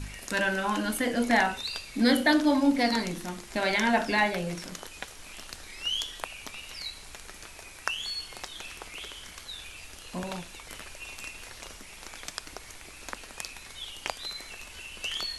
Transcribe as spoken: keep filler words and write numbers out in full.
Pero no, no sé, o sea, no es tan común que hagan eso, que vayan a la playa y eso. Oh.